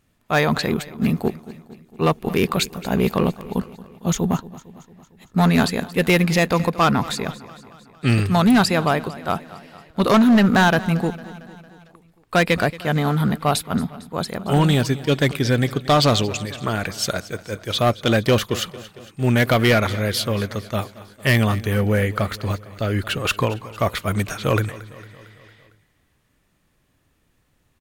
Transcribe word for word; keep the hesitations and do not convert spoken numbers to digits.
vai onko se just niin kuin loppuviikosta tai viikonloppuun osuva. Moni asia. Ja tietenkin se, että onko panoksia. Mm. Moni asia vaikuttaa. Mutta onhan ne määrät niin kuin kaiken kaikkiaan, niin onhan ne kasvanut vuosien varrella. On, ja sitten jotenkin se niin kuin tasaisuus niissä määrissä. Että et, et jos ajattelee, että joskus mun eka vierasreissu oli tota Englanti Away kaksituhattayksi, olisi kaksi vai mitä se oli. Niin